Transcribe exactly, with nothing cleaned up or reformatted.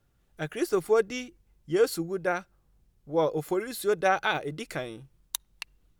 Akristofoɔ di Yesu wuda wɔ oforisuo da a edi kan.